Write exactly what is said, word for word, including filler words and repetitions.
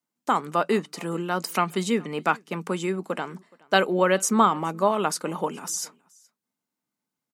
Mattan var utrullad framför Junibacken på Djurgården, där årets mammagala skulle hållas.